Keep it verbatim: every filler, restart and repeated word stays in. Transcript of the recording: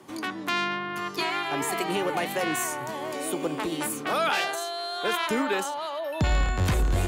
I'm sitting here with my friends, Super Bees. Alright, let's do this.